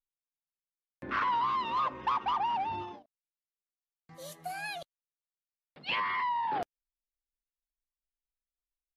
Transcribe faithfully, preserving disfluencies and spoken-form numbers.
痛い。